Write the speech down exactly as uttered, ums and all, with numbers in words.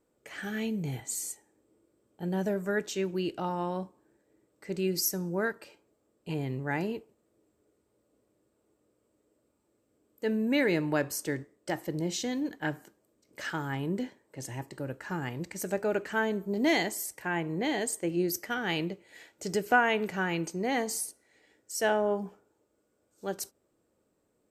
Kindness, another virtue we all could use some work in, right? The Merriam-Webster definition of kind, because I have to go to kind, because if I go to kindness, kindness, they use kind to define kindness. So let's